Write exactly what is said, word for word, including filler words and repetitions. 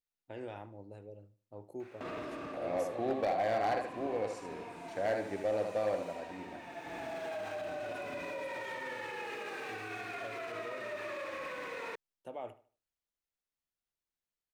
ايوه يا عم والله بلد او كوبا، كوبا آه اسمها كوبا، كوبا. ايوه انا عارف كوبا، بس مش عارف دي بلد بقى ولا مدينة. لا انت قصدك ما تعرفهاش. ال- اليابان تبع